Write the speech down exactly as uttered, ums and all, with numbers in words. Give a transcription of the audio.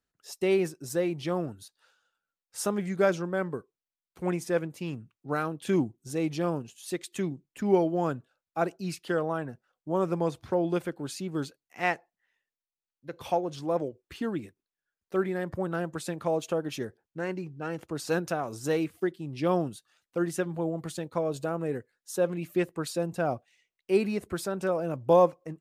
stays Zay Jones. Some of you guys remember twenty seventeen, round two, Zay Jones, six two, two oh one, out of East Carolina. One of the most prolific receivers at the college level, period. thirty-nine point nine percent college target share, ninety-ninth percentile, Zay freaking Jones, thirty-seven point one percent college dominator, seventy-fifth percentile, eightieth percentile and above in